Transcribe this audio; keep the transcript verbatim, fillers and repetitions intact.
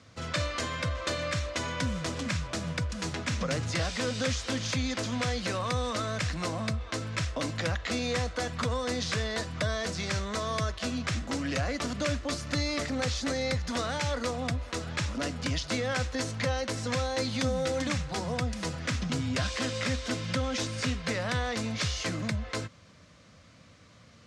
Бродяга дождь стучит в мое окно. Он, как и я, такой же одинокий, гуляет вдоль пустых ночных дворов в надежде отыскать свою любовь. И я, как этот дождь, тебя ищу.